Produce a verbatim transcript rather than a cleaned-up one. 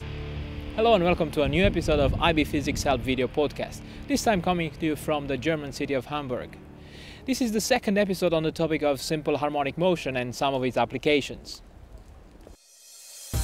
Hello and welcome to a new episode of I B Physics Help video podcast, this time coming to you from the German city of Hamburg. This is the second episode on the topic of simple harmonic motion and some of its applications.